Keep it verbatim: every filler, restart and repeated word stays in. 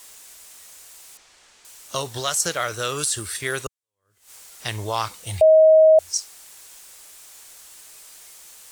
O blessed are those who fear the Lord and walk in his ways.